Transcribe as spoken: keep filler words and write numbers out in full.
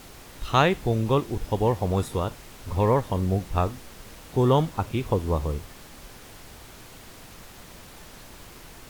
থাই পোংগল উৎসৱৰ সময়ছোৱাত ঘৰৰ সন্মুখভাগ কোলম আঁকি সজোৱা হয়।